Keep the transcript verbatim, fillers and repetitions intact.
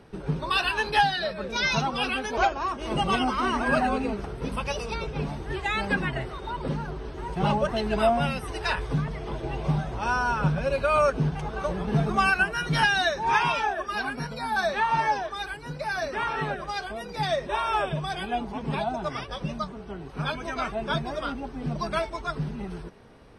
very good Kumar ಅಣ್ಣನ್ಗೆ Kumar ಅಣ್ಣನ್ಗೆ Kumar ಅಣ್ಣನ್ಗೆ Kumar ಅಣ್ಣನ್ಗೆ Kumar ಅಣ್ಣನ್ಗೆ